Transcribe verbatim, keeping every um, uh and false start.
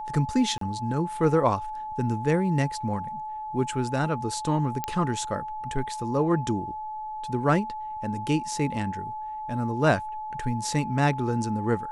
The completion was no further off than the very next morning, which was that of the storm of the counterscarp betwixt the lower Dool, to the right, and the gate Saint Andrew, and on the left, between Saint Magdalen's and the river.